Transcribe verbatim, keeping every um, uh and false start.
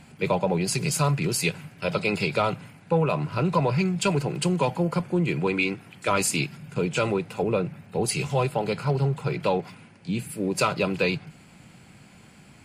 美國國務院星期三表示，喺北京期間，布林肯國務卿將會同中國高級官員會面，屆時佢將會討論保持開放嘅溝通渠道，以負責任地